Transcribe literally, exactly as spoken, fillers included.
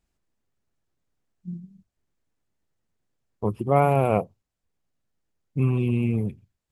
อืมผมคิดว่าอืม